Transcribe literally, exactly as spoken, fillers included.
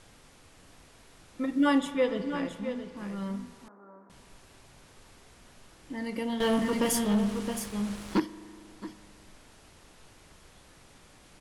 Mit neuen Schwierigkeiten, aber eine generelle Verbesserung.